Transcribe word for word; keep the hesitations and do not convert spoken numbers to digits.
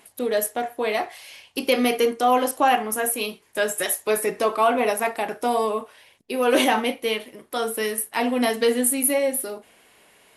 costuras para afuera y te meten todos los cuadernos así. Entonces después te toca volver a sacar todo y volver a meter. Entonces algunas veces hice eso.